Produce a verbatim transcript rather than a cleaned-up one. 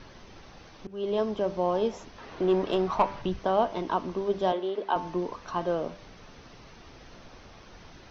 William Jervois, Lim Eng Hock Peter, and Abdul Jalil Abdul Kader.